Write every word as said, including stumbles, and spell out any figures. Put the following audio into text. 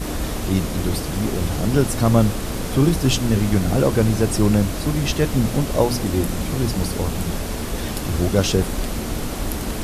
den Industrie- und Handelskammern, touristischen Regionalorganisationen sowie Städten und ausgewählten Tourismusorten. Die Hoga-Chef